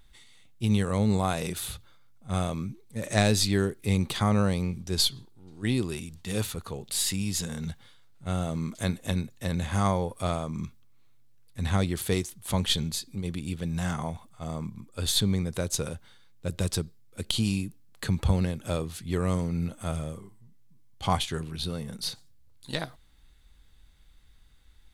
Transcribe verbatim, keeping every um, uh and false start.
in your own life um, as you're encountering this really difficult season, um, and and and how um, and how your faith functions, maybe even now, um, assuming that that's a that that's a, a key component of your own uh, posture of resilience. Yeah.